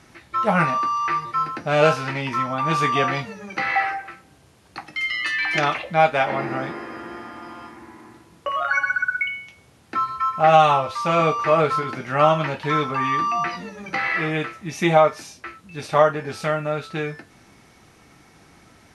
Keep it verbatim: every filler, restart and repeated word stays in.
Darn it. Uh, this is an easy one. This is a gimme. No, not that one, right? Oh, so close. It was the drum and the tuba. You, it, you see how it's just hard to discern those two?